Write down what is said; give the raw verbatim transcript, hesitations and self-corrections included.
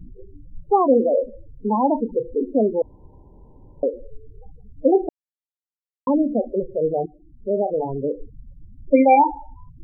பாருங்கள், நாடகத்திற்கு செல்வோம். செல்வம் நெதர்லாந்து. பிள்ளையார்